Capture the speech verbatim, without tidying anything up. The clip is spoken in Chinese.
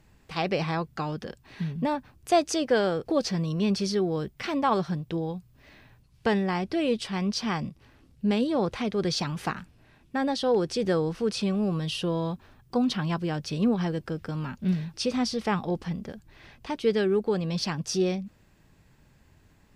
台北还要高的、嗯、那在这个过程里面，其实我看到了很多本来对于传产没有太多的想法。那那时候我记得我父亲问我们说工厂要不要接，因为我还有个哥哥嘛，嗯，其实他是非常 open 的，他觉得如果你们想接